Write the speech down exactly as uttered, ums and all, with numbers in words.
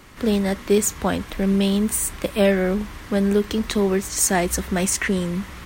plane at this point remains the error when looking towards the sides of my screen.